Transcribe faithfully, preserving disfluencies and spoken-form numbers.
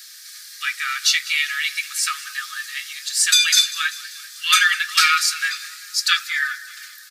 like uh, chicken or anything with salmonella in it. You can just simply put water in the glass and then stuff your